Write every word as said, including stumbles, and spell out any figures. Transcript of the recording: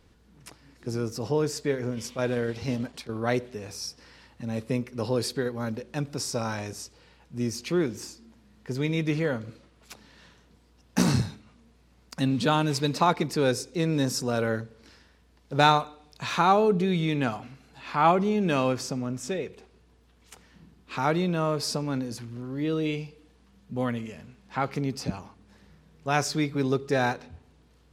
Because it was the Holy Spirit who inspired him to write this. And I think the Holy Spirit wanted to emphasize these truths because we need to hear them. And John has been talking to us in this letter about how do you know? How do you know if someone's saved? How do you know if someone is really born again? How can you tell? Last week we looked at